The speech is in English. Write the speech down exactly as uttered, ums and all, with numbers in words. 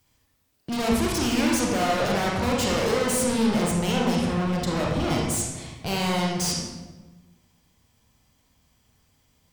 You know, fifty years ago in our culture, it was seen as manly for women to wear pants. And